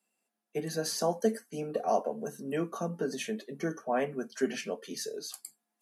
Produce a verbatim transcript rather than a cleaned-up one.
It is a Celtic-themed album with new compositions intertwined with traditional pieces.